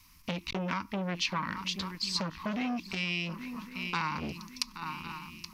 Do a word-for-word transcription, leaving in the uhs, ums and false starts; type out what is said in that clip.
it cannot be recharged. So putting a um,